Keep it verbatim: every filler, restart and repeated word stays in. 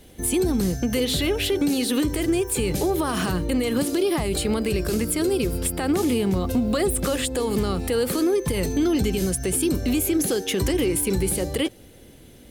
Цінами дешевше, ніж в інтернеті. Увага! Енергозберігаючі моделі кондиціонерів встановлюємо безкоштовно. Телефонуйте нуль дев'яносто сім вісімсот чотири сімдесят три